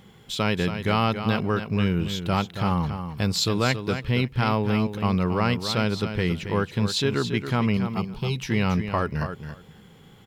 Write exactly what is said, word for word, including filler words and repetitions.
site at god network news dot com and select the PayPal link on the right side of the page, or consider becoming a Patreon partner.